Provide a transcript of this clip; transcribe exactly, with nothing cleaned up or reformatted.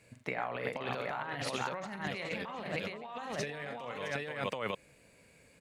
oli, oli tuota äänestysprosentti. Se ei ole ihan toivottu.